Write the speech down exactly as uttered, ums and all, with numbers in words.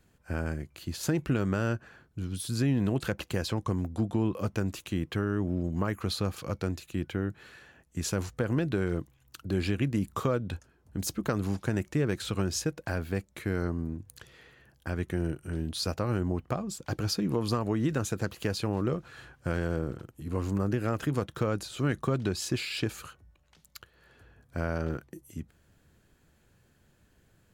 euh, qui est simplement, vous utilisez une autre application comme Google Authenticator ou Microsoft Authenticator, et ça vous permet de, de gérer des codes, un petit peu quand vous vous connectez avec, sur un site avec... Euh, avec un, un utilisateur, un mot de passe. Après ça, il va vous envoyer dans cette application-là, euh, il va vous demander de rentrer votre code. C'est souvent un code de six chiffres. Euh, et